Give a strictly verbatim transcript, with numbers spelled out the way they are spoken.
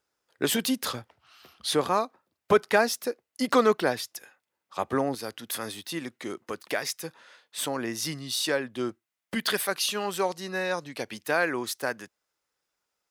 Le sous-titre sera « Podcast iconoclaste ». Rappelons à toutes fins utiles que « podcast » sont les initiales de « putréfactions ordinaires du capital au stade